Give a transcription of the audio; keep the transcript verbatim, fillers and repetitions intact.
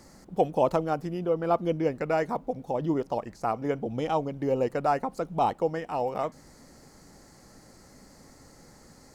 ผมขอทำงานที่นี่โดยไม่รับเงินเดือนก็ได้ครับผมขออยู่ต่ออีกสามเดือนผมไม่เอาเงินเดือนเลยก็ได้ครับสักบาทก็ไม่เอาครับ